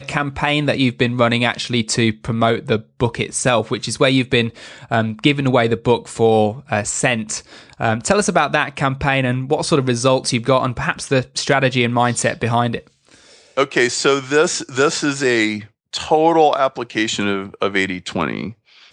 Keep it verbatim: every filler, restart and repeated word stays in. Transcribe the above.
campaign that you've been running actually to promote the book itself, which is where you've been um, giving away the book for uh, Scent. Um, tell us about that campaign and what sort of results you've got and perhaps the strategy and mindset behind it. Okay, so this this is a total application of, of eighty twenty.